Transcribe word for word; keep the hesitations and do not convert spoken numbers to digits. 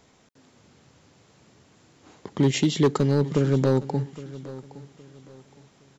включи телеканал про рыбалку